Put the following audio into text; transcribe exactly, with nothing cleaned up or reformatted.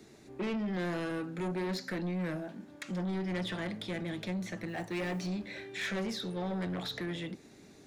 une euh, blogueuse connue euh, dans le milieu des naturels qui est américaine, qui s'appelle Latoya, dit « Je choisis souvent, même lorsque je